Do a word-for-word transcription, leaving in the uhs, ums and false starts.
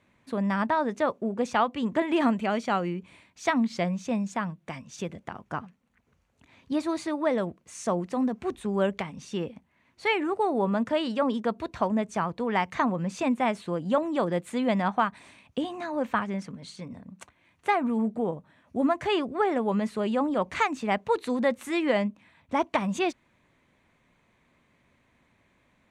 所拿到的这五个小饼跟两条小鱼，向神献上感谢的祷告。耶稣是为了手中的不足而感谢，所以如果我们可以用一个不同的角度来看我们现在所拥有的资源的话，诶，那会发生什么事呢？再如果我们可以为了我们所拥有看起来不足的资源来感谢